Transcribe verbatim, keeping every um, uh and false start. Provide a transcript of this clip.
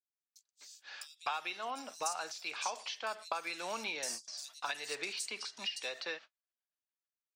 Babylon war als die Hauptstadt Babyloniens eine der wichtigsten Städte